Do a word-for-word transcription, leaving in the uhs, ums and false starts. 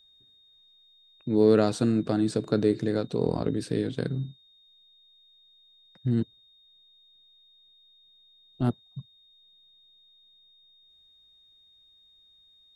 वो राशन पानी सबका देख लेगा तो और भी सही हो जाएगा। हम्म। हाँ।